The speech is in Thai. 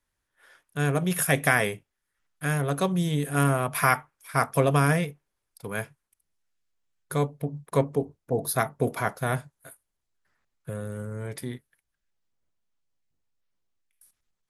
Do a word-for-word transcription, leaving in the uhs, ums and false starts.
อ่าแล้วมีไข่ไก่อ่าแล้วก็มีอ่าผักผักผลไม้ถูกไหมก็ปลูกก็ปลูกปลูกสักปลูกผักนะเออที่